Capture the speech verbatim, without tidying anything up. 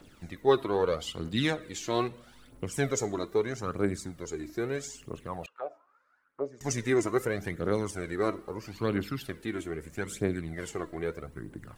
veinticuatro horas al día y son los centros ambulatorios, en la red de distintas ediciones, los que llamamos C A D, los dispositivos de referencia encargados de derivar a los usuarios susceptibles de beneficiarse del ingreso a la comunidad terapéutica.